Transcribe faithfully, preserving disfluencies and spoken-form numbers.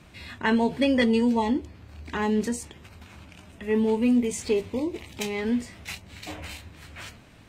I'm opening the new one. I'm just removing this staple and